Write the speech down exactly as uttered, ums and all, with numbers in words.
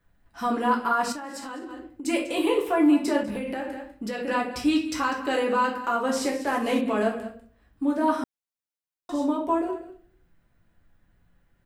हमरा आशा छल जे एहन फर्नीचर भेटत जकरा ठीक ठाक करयबाक आवश्यकता नहि पड़त, मुदा हमरा ठमऽ पड़ल।